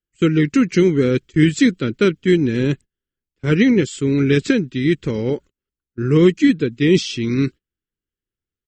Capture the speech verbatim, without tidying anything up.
so le tu chung we tu ji dan tab tu ne taring ne sung le chen di to lo ju de den xing